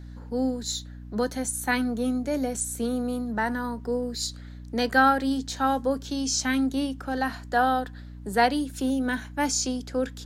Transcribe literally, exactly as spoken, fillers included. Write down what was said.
هوش، بت سنگین دل سیمین بناگوش، نگاری چابکی شنگی کلهدار، ظریفی مهوشی ترکی